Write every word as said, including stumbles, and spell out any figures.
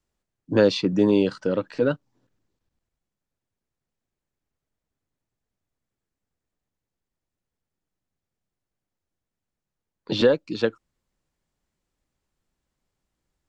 ماشي، اديني اختيارات كده. جاك جاك.